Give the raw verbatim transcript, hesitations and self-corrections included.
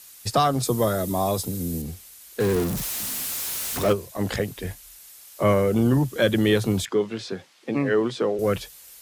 I starten så var jeg meget sådan øh, vred omkring det. Og nu er det mere sådan en skuffelse, en mm. øvelse over, at